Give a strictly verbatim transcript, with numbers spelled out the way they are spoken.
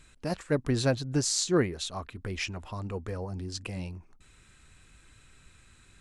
That represented the serious occupation of Hondo Bill and his gang.